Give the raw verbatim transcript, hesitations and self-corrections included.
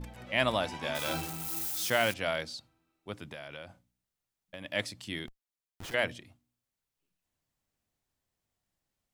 analyze the data, strategize with the data, and execute strategy.